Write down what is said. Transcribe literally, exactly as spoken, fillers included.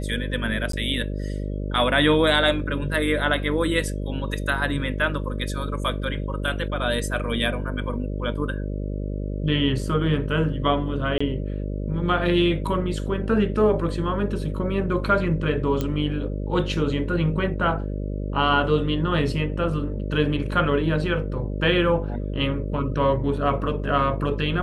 repeticiones de manera seguida. Ahora yo a la pregunta a la que voy es cómo te estás alimentando, porque ese es otro factor importante para desarrollar una mejor musculatura. Listo, Luis, entonces vamos ahí. Eh, con mis cuentas y todo, aproximadamente estoy comiendo casi entre dos mil ochocientos cincuenta a dos mil novecientos, tres mil calorías, ¿cierto? Pero en cuanto a, a, prote- a proteína